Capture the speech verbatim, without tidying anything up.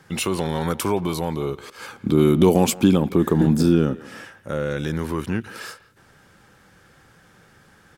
Une chose, on a toujours besoin de, de, d'orange pile, un peu comme on dit, euh, les nouveaux venus.